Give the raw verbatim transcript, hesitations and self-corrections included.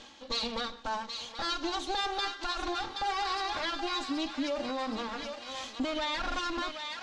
mata. Adiós mamá carlota, adiós mi tierno amor de la rama.